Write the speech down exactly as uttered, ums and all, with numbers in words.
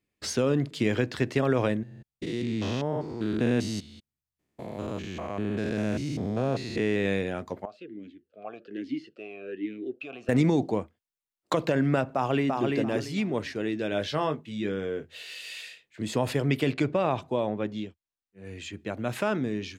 personne qui est retraité en Lorraine. Et c'est incompréhensible. Pour moi, l'euthanasie, c'était euh, au pire les animaux, quoi. Quand elle m'a parlé d'euthanasie, moi, je suis allé dans la chambre, puis euh, je me suis enfermé quelque part, quoi, on va dire. Euh, je vais perdre ma femme, je